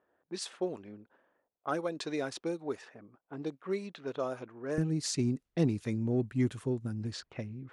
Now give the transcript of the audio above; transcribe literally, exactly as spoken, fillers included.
This forenoon I went to the iceberg with him and agreed that I had rarely seen anything more beautiful than this cave.